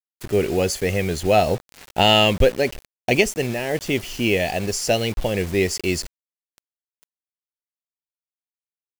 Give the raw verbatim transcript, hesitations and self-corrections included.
difficult it was for him as well. Um, but like, I guess the narrative here and the selling point of this is